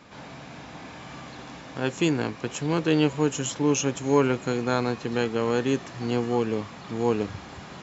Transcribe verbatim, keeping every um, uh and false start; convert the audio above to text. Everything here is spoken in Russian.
афина почему ты не хочешь слушать волю когда она тебя говорит не волю волю